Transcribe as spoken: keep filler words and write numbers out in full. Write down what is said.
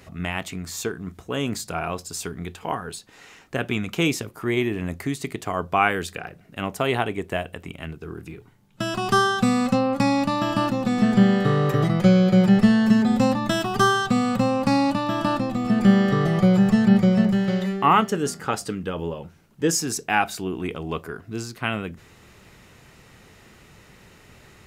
matching certain playing styles to certain guitars. That being the case, I've created an acoustic guitar buyer's guide, and I'll tell you how to get that at the end of the review. On to this Custom double O. This is absolutely a looker. This is kind of the